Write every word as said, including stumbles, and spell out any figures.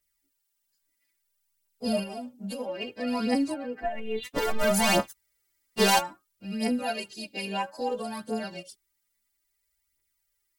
uno, doi, în momentul în care ești promovat la membru al echipei, la coordonator al echipei,